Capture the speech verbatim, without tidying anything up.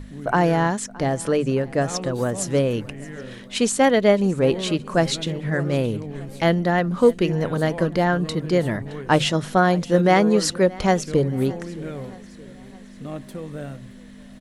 I asked, as Lady Augusta was vague. She said at any rate she'd question her maid, and I'm hoping that when I go down to dinner, I shall find the manuscript has been re- Not till then.